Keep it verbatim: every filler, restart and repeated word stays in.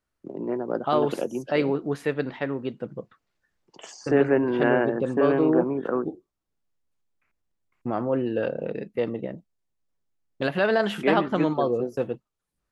اننا بقى اه دخلنا في القديم وس... شويه. ايوه و7 حلو جدا برضه. سبعة سبعة حلو جدا سبعة برضه، جميل قوي، معمول آه، جامد يعني، من الافلام اللي انا شفتها جامد اكتر من جدا مره سبعة. سبعة.